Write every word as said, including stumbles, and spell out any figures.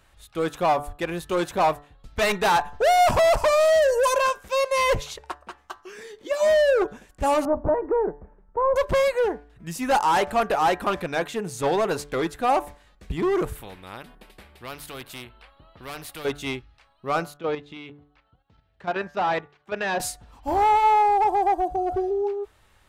Stoichkov. Get it to Stoichkov. Bang that. Woo-hoo-hoo! What a finish! Yo! That was a banger! That was a banger! Do you see the icon to icon connection? Zola to Stoichkov? Beautiful, man. Run, Stoichy. Run, Stoichy. Run, Stoichy. Cut inside. Finesse. Oh!